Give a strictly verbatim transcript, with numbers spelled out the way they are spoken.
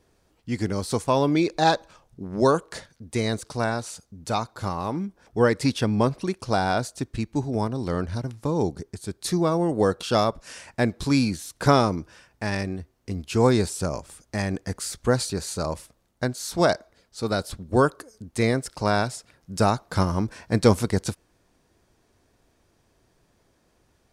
You can also follow me at work dance class dot com, where I teach a monthly class to people who want to learn how to Vogue. It's a two-hour workshop, and please come and enjoy yourself and express yourself and sweat. So that's work dance class dot com, and don't forget to